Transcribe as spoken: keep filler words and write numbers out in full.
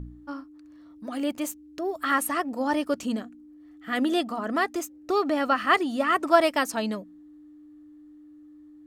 मैले त्यस्तो आशा गरेको थिइनँ। हामीले घरमा त्यस्तो व्यवहार याद गरेका छैनौँ।